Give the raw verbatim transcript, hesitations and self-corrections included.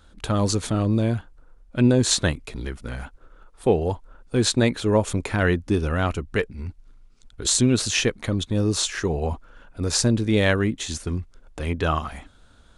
Tiles are found there, and no snake can live there, for, though snakes are often carried thither out of Britain, as soon as the ship comes near the shore and the scent of the air reaches them, they die.